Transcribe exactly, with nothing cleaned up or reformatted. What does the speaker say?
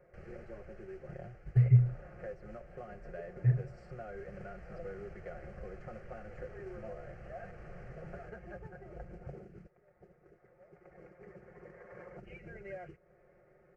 Okay, so we're not flying today because there's snow in the mountains where we'll be going, so we're trying to plan a trip for tomorrow. Either in the air.